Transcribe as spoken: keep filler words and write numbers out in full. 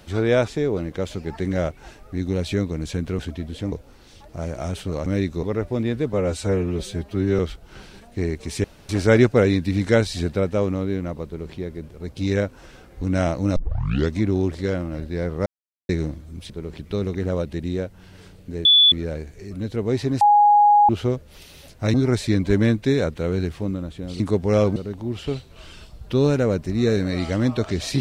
de A C E o en el caso que tenga vinculación con el centro de sustitución a, a su médico correspondiente para hacer los estudios que, que sean necesarios para identificar si se trata o no de una patología que requiera una, una quirúrgica, una actividad rápida, todo lo que es la batería de actividades. En nuestro país en ese incluso hay muy recientemente a través del Fondo Nacional incorporado de recursos toda la batería de medicamentos que sí